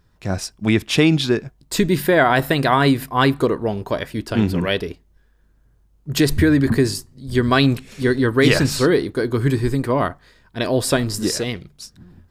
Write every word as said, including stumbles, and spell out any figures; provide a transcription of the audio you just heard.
Cass, we have changed it. To be fair, I think I've I've got it wrong quite a few times mm-hmm. already. Just purely because your mind, you're, you're racing yes. through it. You've got to go, who do you think you are? And it all sounds the yeah. same.